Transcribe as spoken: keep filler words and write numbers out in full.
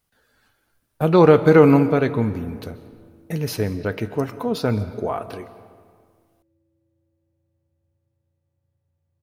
Ad ora però non pare convinta e le sembra che qualcosa non quadri.